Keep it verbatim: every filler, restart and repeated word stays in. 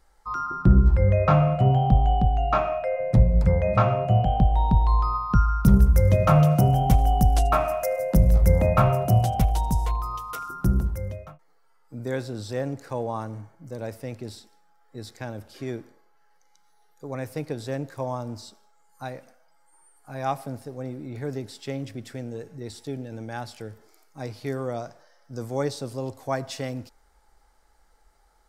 There's a Zen koan that I think is, is kind of cute. But when I think of Zen koans, I, I often think, when you, you hear the exchange between the, the student and the master, I hear uh, the voice of little Kwai Chang.